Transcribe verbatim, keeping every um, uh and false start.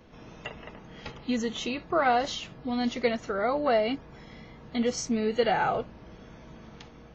Use a cheap brush, one that you're going to throw away, and just smooth it out.